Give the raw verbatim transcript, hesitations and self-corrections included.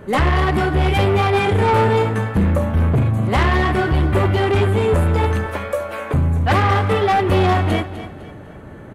Là dove regna l'errore, là dove il dubbio resiste, fatti la mia pretesa.